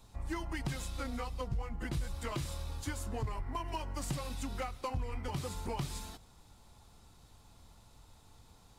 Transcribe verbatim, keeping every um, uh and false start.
You'll be just another one bit the dust. Just one of my mother's sons who got thrown under the bus.